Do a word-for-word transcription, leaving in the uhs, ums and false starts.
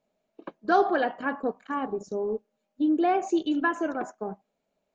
Dopo l'attacco a Carlisle, gli inglesi invasero la Scozia.